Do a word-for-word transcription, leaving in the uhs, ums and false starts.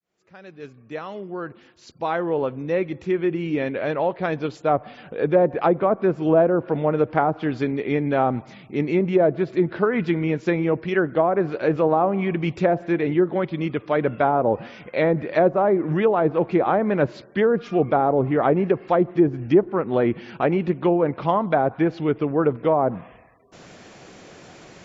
It's kind of this downward spiral of negativity and, and all kinds of stuff. That I got this letter from one of the pastors in in um, in India, just encouraging me and saying, you know, Peter, God is is allowing you to be tested, and you're going to need to fight a battle. And as I realized, okay, I'm in a spiritual battle here. I need to fight this differently. I need to go and combat this with the Word of God.